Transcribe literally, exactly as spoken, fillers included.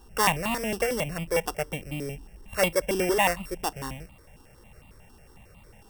ก่อนหน้านี้ก็เห็นทำตัวปกติดีใครจะไปรู้ล่ะคือแบบนั้น